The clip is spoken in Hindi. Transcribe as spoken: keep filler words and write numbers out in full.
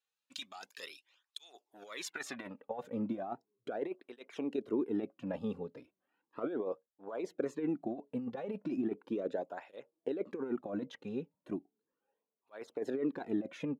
की बात करें तो vice president of India direct election के थ्रू इलेक्ट नहीं होते। हाउएवर वाइस प्रेसिडेंट को इनडायरेक्टली इलेक्ट किया जाता है इलेक्टोरल कॉलेज के थ्रू। वाइस प्रेसिडेंट का इलेक्शन